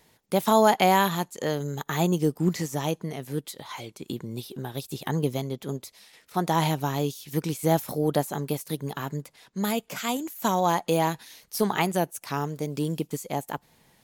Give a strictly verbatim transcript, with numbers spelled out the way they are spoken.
Der V R R hat, ähm, einige gute Seiten. Er wird halt eben nicht immer richtig angewendet und von daher war ich wirklich sehr froh, dass am gestrigen Abend mal kein V R R zum Einsatz kam, denn den gibt es erst ab